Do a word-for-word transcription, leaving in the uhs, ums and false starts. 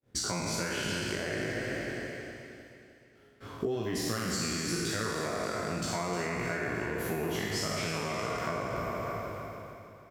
This conversation again. All of his friends knew he was a terrible actor, entirely incapable of forging such an elaborate cover.